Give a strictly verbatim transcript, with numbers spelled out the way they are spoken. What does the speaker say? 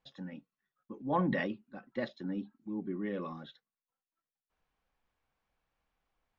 destiny, but one day that destiny will be realized.